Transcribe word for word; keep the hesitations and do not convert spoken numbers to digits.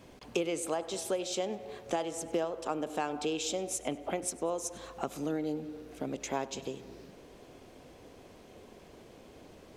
It is legislation that is built on the foundations and principles of learning from a tragedy.